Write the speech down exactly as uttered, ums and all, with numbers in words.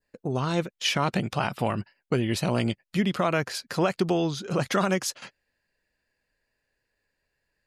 live shopping platform, whether you're selling beauty products, collectibles, electronics.